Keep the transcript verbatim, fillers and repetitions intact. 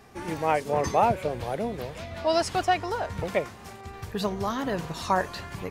You might want to buy some, I don't know. Well, let's go take a look. Okay. There's a lot of heart that